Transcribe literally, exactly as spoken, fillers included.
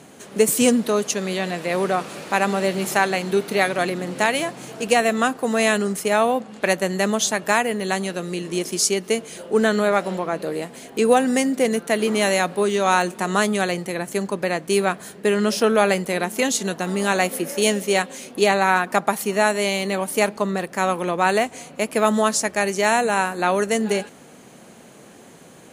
de ciento ocho millones de euros para modernizar la industria agroalimentaria y que además, como he anunciado, pretendemos sacar en el año dos mil diecisiete una nueva convocatoria. Igualmente, en esta línea de apoyo al tamaño, a la integración cooperativa, pero no solo a la integración, sino también a la eficiencia y a la capacidad de negociar con mercados globales, es que vamos a sacar ya la, la orden de